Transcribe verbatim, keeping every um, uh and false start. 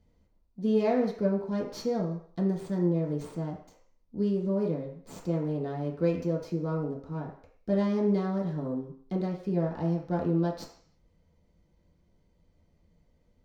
The air has grown quite chill, and the sun nearly set. We loitered, Stanley and I, a great deal too long in the park. But I am now at home, and I fear I have brought you much